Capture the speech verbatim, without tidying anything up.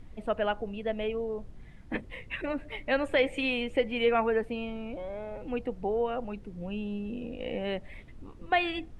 só pela comida, meio... Eu não sei se você diria uma coisa assim, é, muito boa, muito ruim. É, mas